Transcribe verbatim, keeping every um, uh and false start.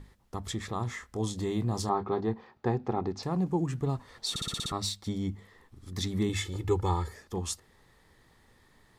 Ta přišla až později na základě té tradice, nebo už byla součástí v dřívějších dobách toho?